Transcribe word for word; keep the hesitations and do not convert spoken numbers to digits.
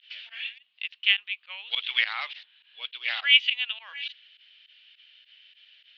It can be ghost. What do we have? What do we have? Freezing an orb.